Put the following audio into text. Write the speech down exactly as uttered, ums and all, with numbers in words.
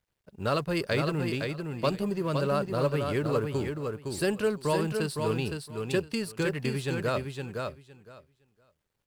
నలభై ఐదు నుండి పంతొమ్మిది వందల నలభై ఏడు వరకు సెంట్రల్ ప్రావిన్సెస్ లోని ఛత్తీస్గఢ్ డివిజన్ గా